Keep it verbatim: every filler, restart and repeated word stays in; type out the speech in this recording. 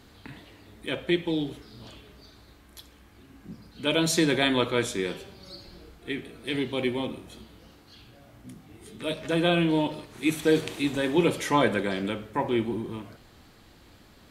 Yeah, people, they don't see the game like I see it. Everybody wants, they, they don't even want, if they, if they would have tried the game, they probably would, uh,